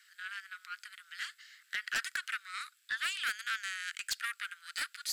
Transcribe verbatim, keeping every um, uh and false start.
அதனால அதை நான் பார்த்து விரும்பல. அண்ட் அதுக்கப்புறமா ரயில் வந்து நான் எக்ஸ்ப்ளோர் பண்ணும்போது புதுசு